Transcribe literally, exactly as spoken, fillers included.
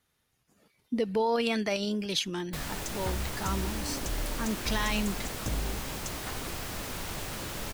The boy and the Englishman had walked commerce and climbed